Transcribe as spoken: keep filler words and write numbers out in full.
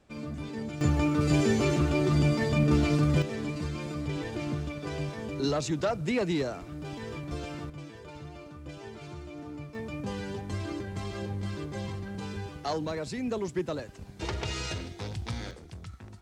La ciutat dia a dia. El magazín de l'Hospitalet.